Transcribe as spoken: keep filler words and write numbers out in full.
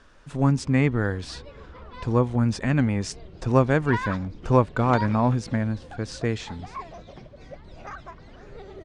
love one's neighbors, to love one's enemies, to love everything, to love God in all his manifestations.